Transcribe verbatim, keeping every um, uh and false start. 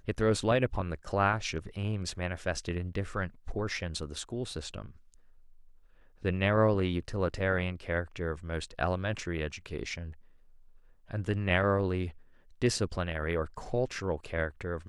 It throws light upon the clash of aims manifested in different portions of the school system. The narrowly utilitarian character of most elementary education, and the narrowly disciplinary or cultural character of